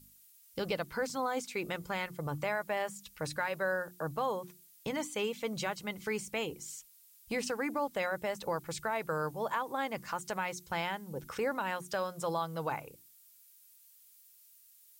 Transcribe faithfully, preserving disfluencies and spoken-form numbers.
You'll get a personalized treatment plan from a therapist, prescriber, or both in a safe and judgment-free space. Your Cerebral therapist or prescriber will outline a customized plan with clear milestones along the way.